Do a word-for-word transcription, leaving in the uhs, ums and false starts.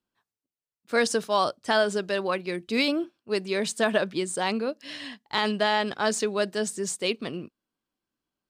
First of all, tell us a bit what you're doing with your startup, Ysango. And then also, what does this statement